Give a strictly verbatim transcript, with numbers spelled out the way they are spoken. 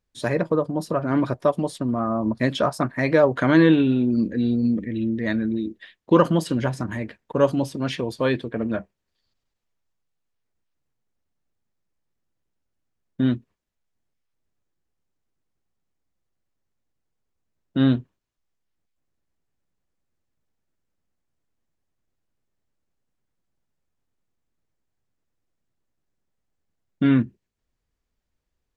مستحيل اخدها في مصر، عشان انا لما خدتها في مصر ما ما كانتش احسن حاجه. وكمان ال... ال... ال... يعني الكوره في مصر مش احسن حاجه، الكوره في مصر ماشيه وسايط والكلام ده. امم. امم. امم.